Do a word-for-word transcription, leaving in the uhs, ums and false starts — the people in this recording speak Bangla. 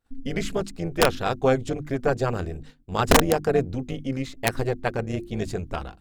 ইলিশ মাছ কিনতে আসা কয়েকজন ক্রেতা জানালেন, মাঝারি আকারের দুটি ইলিশ এক হাজার টাকা দিয়ে কিনেছেন তাঁরা।